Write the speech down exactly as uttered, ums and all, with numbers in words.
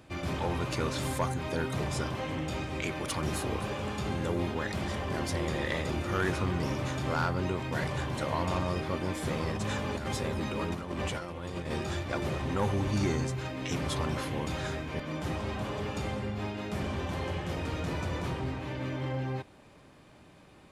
Overkill's fucking third comes out April twenty-fourth. No rent. You know what I'm saying? And, and you heard it from me, live and direct, to all my motherfucking fans. You know what I'm saying? Who don't even know who John Wayne is. Y'all gonna know who he is April twenty-fourth.